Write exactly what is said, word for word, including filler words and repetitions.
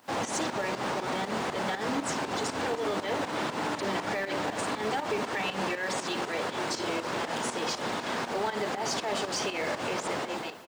Sebring will then, the nuns, just put a little note doing a prayer request, and they'll be praying your secret into manifestation. But one of the best treasures here is that they make